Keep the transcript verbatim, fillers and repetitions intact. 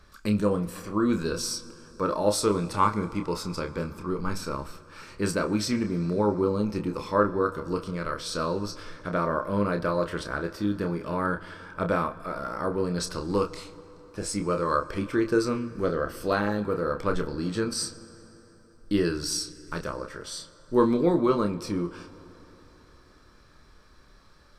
in going through this, but also in talking with people since I've been through it myself, is that we seem to be more willing to do the hard work of looking at ourselves, about our own idolatrous attitude, than we are about uh, our willingness to look to see whether our patriotism, whether our flag, whether our Pledge of Allegiance is idolatrous. We're more willing to